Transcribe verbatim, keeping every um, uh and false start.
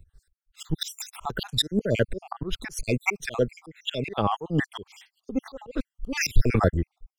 সুস্থ থাকার জন্য এত মানুষকে সাইকেল চালাতে আমি আনন্দিত। ভালো লাগে।